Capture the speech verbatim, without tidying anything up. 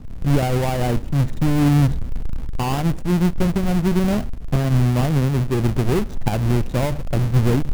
D I Y I T series on three D printing on ZDNet, and my name is David Gewirtz. Have yourself a great